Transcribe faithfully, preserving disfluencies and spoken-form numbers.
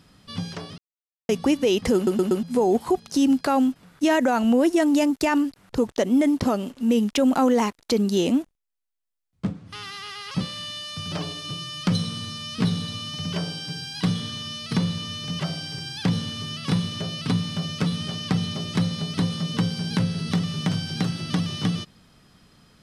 Mời quý vị thưởng thức Vũ khúc Chim Công do Đoàn múa dân gian Chăm thuộc tỉnh Ninh Thuận, miền Trung Âu Lạc trình diễn.